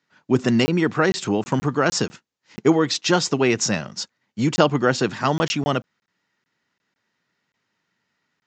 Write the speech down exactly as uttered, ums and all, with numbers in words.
with the Name Your Price tool from Progressive. It works just the way it sounds. You tell Progressive how much you want to